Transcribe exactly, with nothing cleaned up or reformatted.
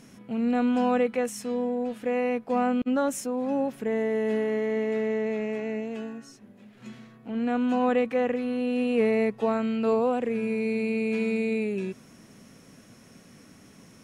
Un amore che sufre quando sufres, un amore che ríe quando ríes.